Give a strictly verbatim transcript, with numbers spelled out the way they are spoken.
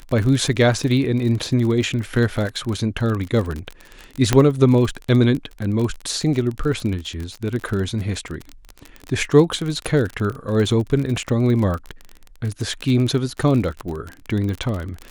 by whose sagacity and insinuation Fairfax was entirely governed, is one of the most eminent and most singular personages that occurs in history. The strokes of his character are as open and strongly marked as the schemes of his conduct were during the time,